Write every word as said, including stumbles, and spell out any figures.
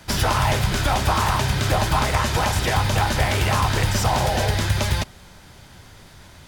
Strive, no battle, no fight and question, the made up in soul.